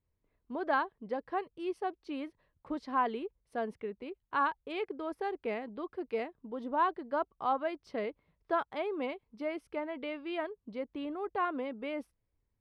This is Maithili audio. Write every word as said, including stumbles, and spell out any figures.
मुदा जखन ई सब चीज खुशहाली, संस्कृति आ एक दोसरकेँ दुःखकेँ बुझबाक गप अबैत छै तँ एहिमे जे स्कैनेडेवियन जे तीनूटामे बेस